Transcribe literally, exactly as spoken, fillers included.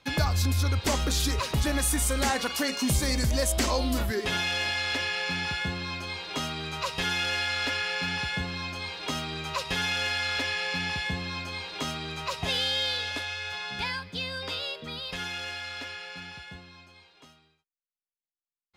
Production to the proper shit. Genesis, Elijah, Craig, Crusaders, let's get on with it.